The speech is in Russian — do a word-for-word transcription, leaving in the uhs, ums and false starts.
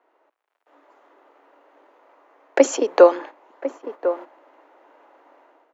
посейдон посейдон